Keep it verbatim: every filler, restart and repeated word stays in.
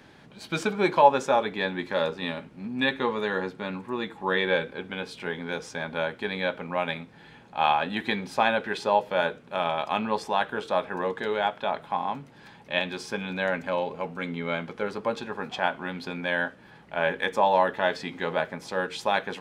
Specifically call this out again because, you know, Nick over there has been really great at administering this and uh, getting it up and running. Uh, you can sign up yourself at uh, unreal slackers dot heroku app dot com and just send it in there and he'll, he'll bring you in. But there's a bunch of different chat rooms in there. Uh, it's all archived, so you can go back and search. Slack is